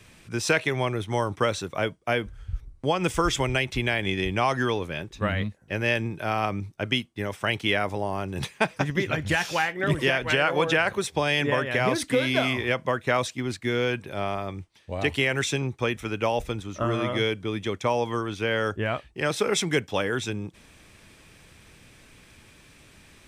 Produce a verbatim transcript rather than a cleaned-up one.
The second one was more impressive. I, I won the first one, nineteen ninety, the inaugural event. Right. And then um, I beat, you know, Frankie Avalon. And Did you beat like Jack Wagner? Was yeah, Jack, Jack well, Jack was playing. Yeah, Bartkowski. Yeah. Yep, Bartkowski was good. Um, wow. Dick Anderson played for the Dolphins, was really uh-huh. good. Billy Joe Tolliver was there. Yeah. You know, so there's some good players. And